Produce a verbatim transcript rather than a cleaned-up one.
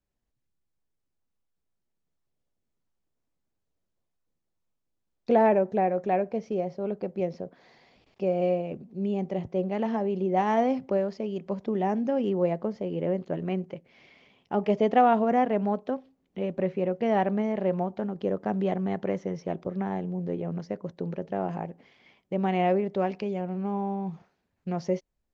Claro, claro, claro que sí, eso es lo que pienso, que mientras tenga las habilidades puedo seguir postulando y voy a conseguir eventualmente. Aunque este trabajo era remoto, eh, prefiero quedarme de remoto, no quiero cambiarme a presencial por nada del mundo, ya uno se acostumbra a trabajar de manera virtual que ya uno no, no sé.